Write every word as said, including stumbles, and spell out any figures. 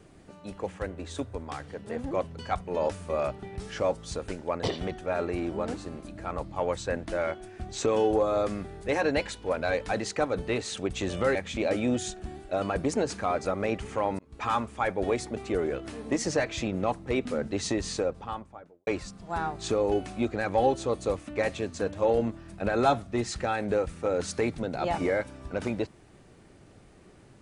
eco-friendly supermarket. They've mm-hmm. got a couple of uh, shops. I think one is in Mid-Valley, mm-hmm. one is in Ikano Power Center. So um, they had an expo, and I, I discovered this, which is very, actually, I use, uh, my business cards are made from palm fiber waste material. Mm-hmm. This is actually not paper, this is uh, palm fiber waste. Wow. So you can have all sorts of gadgets at home, and I love this kind of uh, statement up yeah. here, and I think this